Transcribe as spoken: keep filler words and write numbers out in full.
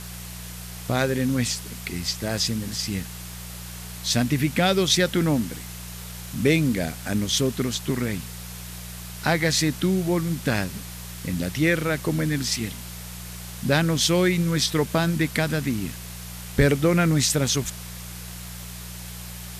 Padre nuestro que estás en el cielo, santificado sea tu nombre. Venga a nosotros tu reino. Hágase tu voluntad en la tierra como en el cielo. Danos hoy nuestro pan de cada día. Perdona nuestras ofensas.